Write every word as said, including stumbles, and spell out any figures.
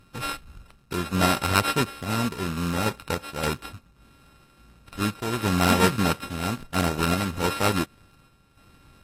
There's not, I actually found a nook that's like three quarters of a mile away from my camp on a random hillside.